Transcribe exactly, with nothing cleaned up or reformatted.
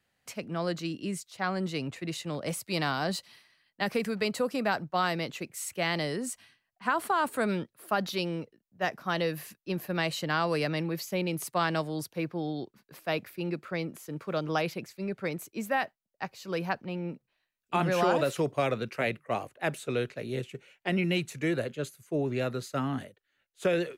technology is challenging traditional espionage. Now, Keith, we've been talking about biometric scanners. How far from fudging that kind of information are we? I mean, we've seen in spy novels people fake fingerprints and put on latex fingerprints. Is that actually happening in I'm real sure life? That's all part of the tradecraft. Absolutely, yes. And you need to do that just to fool the other side. So